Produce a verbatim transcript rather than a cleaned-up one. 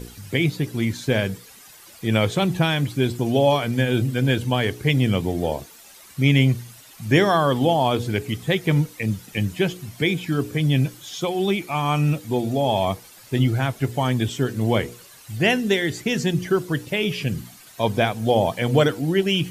basically said, you know, sometimes there's the law and then there's my opinion of the law, meaning there are laws that if you take them and, and just base your opinion solely on the law, then you have to find a certain way. Then there's his interpretation of that law and what it really